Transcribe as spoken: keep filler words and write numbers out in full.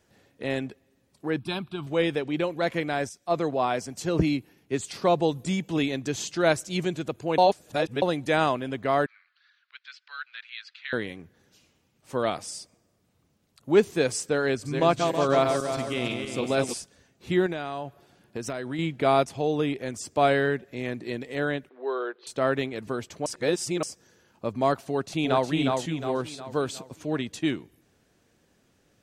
and redemptive way that we don't recognize otherwise until he is troubled deeply and distressed, even to the point of falling down in the garden with this burden that he is carrying for us. With this, there is much for us to gain. So let's hear now as I read God's holy, inspired, and inerrant word, starting at verse twenty of Mark fourteen. I'll read to verse forty-two.